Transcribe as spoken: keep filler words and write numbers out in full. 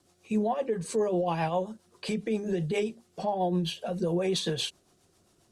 He wandered for a while, keeping the date palms of the oasis.